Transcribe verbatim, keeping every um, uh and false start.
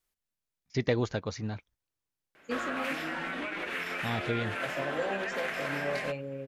Si te gusta cocinar. Sí, sí me gusta. Ah, qué bien. O sea, yo no sé, como eh,